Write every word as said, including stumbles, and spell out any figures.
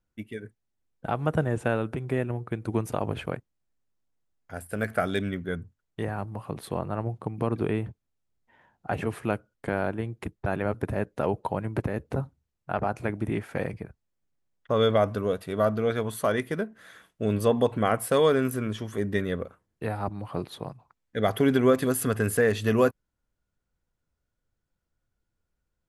دي كده. عامة هي سهلة، البنج هي اللي ممكن تكون صعبة شوية. هستناك تعلمني بجد. يا عم خلصان، انا ممكن برضو ايه اشوف لك آه، لينك التعليمات بتاعتها او القوانين بتاعتها، ابعت لك بي دي اف كده. طب ابعت دلوقتي، ابعت دلوقتي ابص عليه كده، ونظبط ميعاد سوا ننزل نشوف ايه الدنيا بقى. يا عم خلصان. ابعتولي دلوقتي بس ما تنساش دلوقتي.